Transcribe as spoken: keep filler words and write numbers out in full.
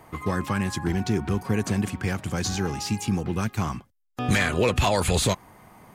Required finance agreement due. Bill credits end if you pay off devices early. See T Mobile dot com. Man, what a powerful song.